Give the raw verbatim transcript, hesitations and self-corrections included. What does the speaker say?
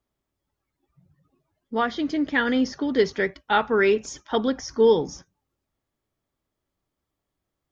Washington County School District operates public schools.